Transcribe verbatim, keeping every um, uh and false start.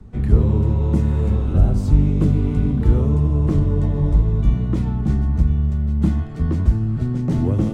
Go, lassie, go. Well,